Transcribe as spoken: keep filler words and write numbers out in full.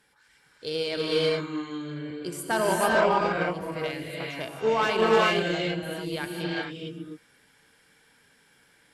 Ehm, e sta roba però fa la differenza, cioè o hai una buona agenzia che